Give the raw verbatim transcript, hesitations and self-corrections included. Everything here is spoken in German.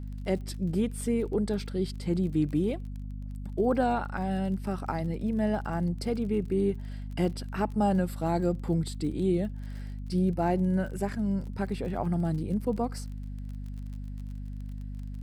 at g c teddy w b oder einfach eine E-Mail an teddywb at habmalnefrage punkt de. Die beiden Sachen packe ich euch auch nochmal in die Infobox.